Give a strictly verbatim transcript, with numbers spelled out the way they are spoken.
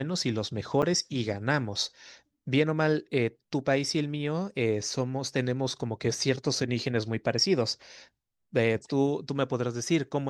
buenos y los mejores y ganamos. Bien o mal, eh, tu país y el mío eh, somos, tenemos como que ciertos orígenes muy parecidos. Eh, tú, tú me podrás decir cómo